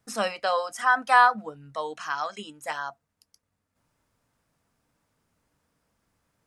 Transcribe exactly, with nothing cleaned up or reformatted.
隧道參加緩步跑練習